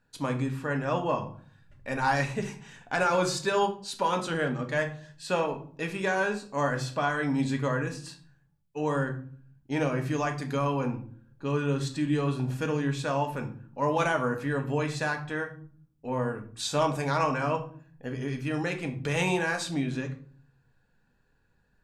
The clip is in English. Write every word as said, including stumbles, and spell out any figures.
It's my good friend Elbow, and I and I would still sponsor him, okay? So if you guys are aspiring music artists, or you know, if you like to go and go to those studios and fiddle yourself, and or whatever, if you're a voice actor or something, I don't know, if, if you're making banging ass music,